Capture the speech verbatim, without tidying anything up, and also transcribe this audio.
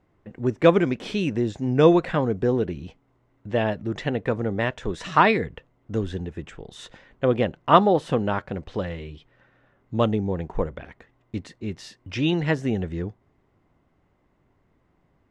With Governor McKee, there's no accountability that Lieutenant Governor Matos hired those individuals. Now, again, I'm also not going to play Monday morning quarterback. It's it's Gene has the interview.